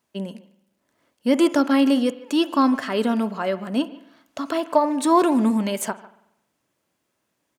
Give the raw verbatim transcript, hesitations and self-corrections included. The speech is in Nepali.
नि यदि तपाईँले यति कम खाइरहनु भयो भने तपाईँ कमजोर हुनुहुनेछ।